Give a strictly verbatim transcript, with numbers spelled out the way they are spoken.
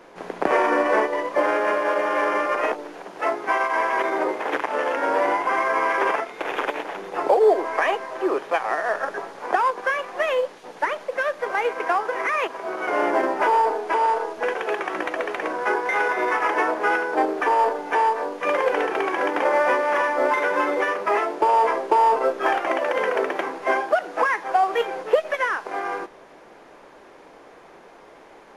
Oh, thank you, sir. Don't thank me. Thanks to Ghost that lays the golden egg.